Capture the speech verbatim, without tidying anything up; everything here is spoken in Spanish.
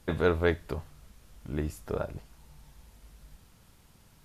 Perfecto. Listo, dale.